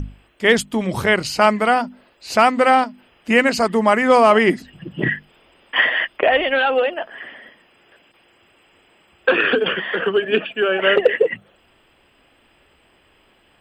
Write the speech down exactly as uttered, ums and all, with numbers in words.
que es tu mujer Sandra. Sandra, tienes a tu marido David. Cari, enhorabuena.